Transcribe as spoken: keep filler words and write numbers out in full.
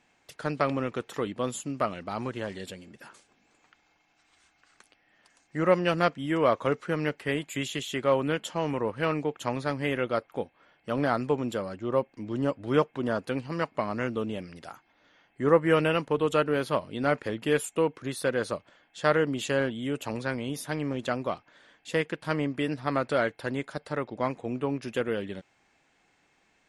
티칸 방문을 끝으로 이번 순방을 마무리할 예정입니다. 유럽연합 이유와 걸프협력회의 지씨씨가 오늘 처음으로 회원국 정상회의를 갖고 영내 안보 문제와 유럽 무역 분야 등 협력 방안을 논의합니다. 유럽위원회는 보도자료에서 이날 벨기에 수도 브뤼셀에서 샤를 미셸 이유 정상회의 상임의장과 셰이크 타민 빈 하마드 알타니 카타르 국왕 공동 주재로 열리는